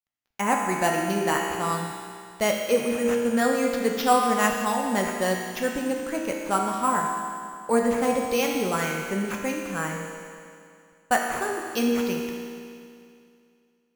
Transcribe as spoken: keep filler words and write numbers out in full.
Everybody knew that song, that it was as familiar to the children at home as the chirping of crickets on the hearth, or the sight of dandelions in the springtime. But some instinct